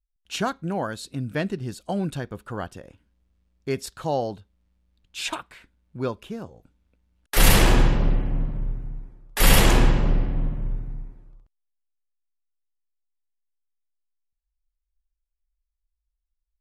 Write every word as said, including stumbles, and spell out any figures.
Chuck Norris invented his own type of karate. It's called Chuck Will Kill.